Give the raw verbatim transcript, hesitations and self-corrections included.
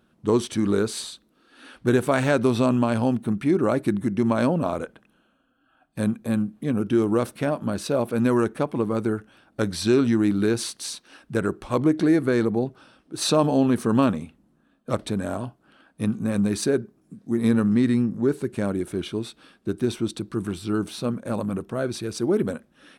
those two lists. But if I had those on my home computer, I could, could do my own audit and, and, you know, do a rough count myself. And there were a couple of other auxiliary lists that are publicly available, some only for money up to now. And, and they said in a meeting with the county officials that this was to preserve some element of privacy. I said, wait a minute.